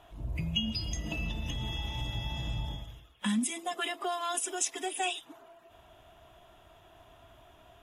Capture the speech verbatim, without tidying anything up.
安全なご旅行をお過ごしください。